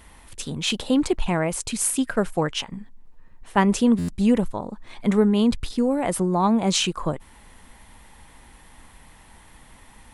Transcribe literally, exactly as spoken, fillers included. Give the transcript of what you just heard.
She came to Paris to seek her fortune. Fantine was beautiful and remained pure as long as she could.